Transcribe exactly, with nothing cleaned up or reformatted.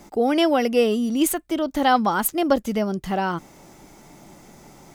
ಕೋಣೆ ಒಳ್ಗೆ ಇಲಿ ಸತ್ತಿರೋ ಥರ ವಾಸ್ನೆ ಬರ್ತಿದೆ ಒಂಥರ.